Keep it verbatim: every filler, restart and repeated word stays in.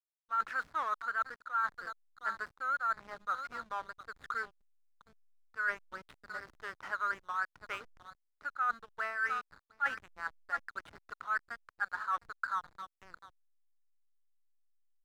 Montresor put up his glasses and bestowed on him a few moments of scrutiny, during which the minister's heavily marked face took on the wary, fighting aspect which his department and the House of Commons knew.